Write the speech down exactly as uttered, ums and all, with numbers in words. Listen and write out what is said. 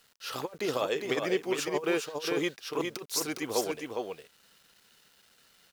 সভাটি হয় মেদিনীপুর শহরের শহীদ শহীদ স্মৃতি ভবনে।